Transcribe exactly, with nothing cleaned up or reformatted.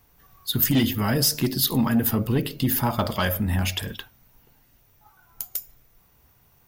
Soviel ich weiß, geht es um eine Fabrik, die Fahrradreifen herstellt.